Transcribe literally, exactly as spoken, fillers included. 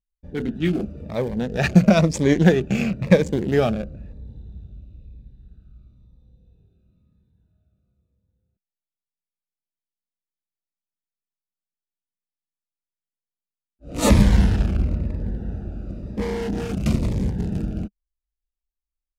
Yeah, but you want it. I want it. Yeah, absolutely. Absolutely want it.